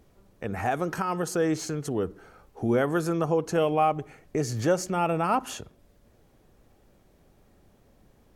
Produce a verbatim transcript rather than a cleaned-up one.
and having conversations with whoever's in the hotel lobby, it's just not an option.